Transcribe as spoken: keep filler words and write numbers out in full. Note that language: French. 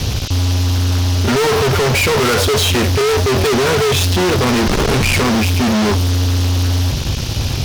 L'autre fonction de la société était d'investir dans les productions du studio.